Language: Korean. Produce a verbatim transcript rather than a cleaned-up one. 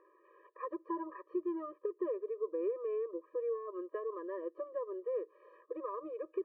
가족처럼 같이 지내온 스태프들, 그리고 매일매일 목소리와 문자로 만난 애청자분들, 우리 마음이 이렇게